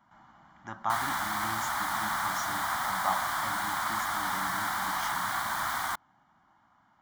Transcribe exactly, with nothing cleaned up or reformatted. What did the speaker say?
The public remains deeply concerned about an increase in lending addiction.